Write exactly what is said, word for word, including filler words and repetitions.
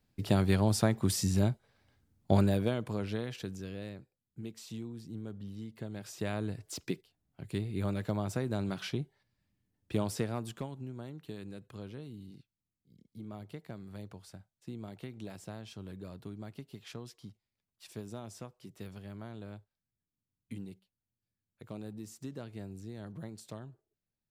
il y a environ cinq ou six ans, on avait un projet, je te dirais, mixed-use, immobilier, commercial, typique. Okay? Et on a commencé à être dans le marché. Puis on s'est rendu compte nous-mêmes que notre projet, il, il manquait comme vingt pour cent. T'sais, il manquait glaçage sur le gâteau. Il manquait quelque chose qui, qui faisait en sorte qu'il était vraiment là, unique. Fait qu'on a décidé d'organiser un brainstorm